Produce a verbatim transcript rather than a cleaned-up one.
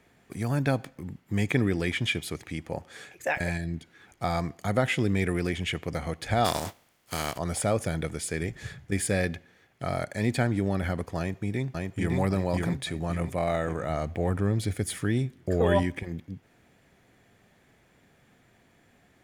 you'll end up making relationships with people. Exactly. And um, I've actually made a relationship with a hotel uh, on the south end of the city. They said, uh, anytime you want to have a client meeting, client you're meeting, more than welcome to one of our uh, boardrooms if it's free, or cool. you can